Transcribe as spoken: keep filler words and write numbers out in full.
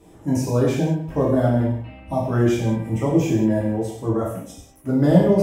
Installation, programming, operation, and troubleshooting manuals were referenced. The manuals